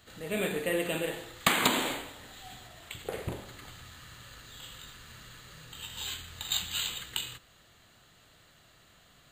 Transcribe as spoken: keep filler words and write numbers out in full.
Déjeme acercar la cámara.